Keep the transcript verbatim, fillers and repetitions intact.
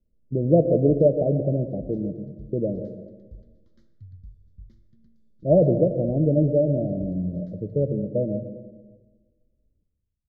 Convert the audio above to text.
بالظبط اديني كده ساعات كمان ساعتين كده يعني. اه بالظبط انا عندي ناس دايما اساسيه في المكان.